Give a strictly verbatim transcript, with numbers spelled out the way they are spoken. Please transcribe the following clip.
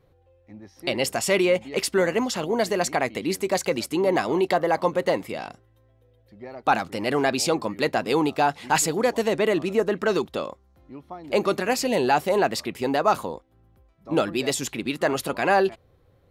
En esta serie exploraremos algunas de las características que distinguen a Única de la competencia. Para obtener una visión completa de Única, asegúrate de ver el vídeo del producto. Encontrarás el enlace en la descripción de abajo. No olvides suscribirte a nuestro canal